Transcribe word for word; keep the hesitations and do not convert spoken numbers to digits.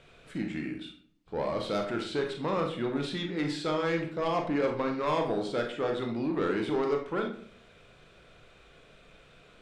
Refugees. Plus, after six months, you'll receive a signed copy of my novel, Sex, Drugs, and Blueberries, or the print